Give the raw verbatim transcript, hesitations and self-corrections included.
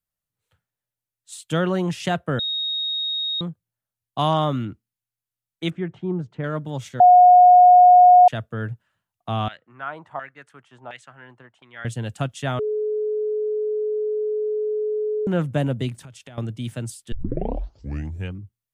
Sterling Shepard. Um, if your team's terrible, sure. Shepard. Uh, nine targets, which is nice, one hundred thirteen yards and a touchdown. Wouldn't have been a big touchdown. The defense just wing him.